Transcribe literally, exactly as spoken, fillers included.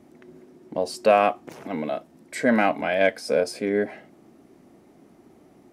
I'll stop. I'm going to trim out my excess here.